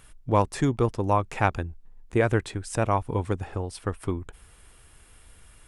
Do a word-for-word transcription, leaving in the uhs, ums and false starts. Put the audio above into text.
While two built a log cabin, the other two set off over the hills for food.